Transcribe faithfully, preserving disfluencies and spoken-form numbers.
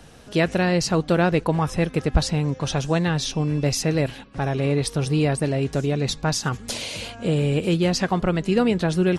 Psiquiatra es autora de Cómo hacer que te pasen cosas buenas, un bestseller para leer estos días de la editorial Espasa. Eh, ella se ha comprometido, mientras dure el